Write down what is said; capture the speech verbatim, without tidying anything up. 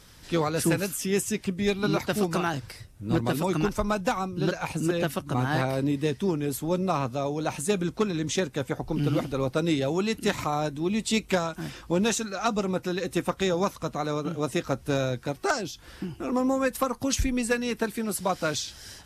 كيو على سند سياسي كبير للحكومه. متفق معك، متفق يكون فما دعم للاحزاب، متفق معك. نداء تونس والنهضه والاحزاب الكل اللي مشاركه في حكومه الوحده الوطنيه والاتحاد واليوتشيكا والناس اللي ابرمت الاتفاقيه وثقت على وثيقه كرتاج، نورمالمون ما يتفرقوش في ميزانيه ألفين وسبعطاش.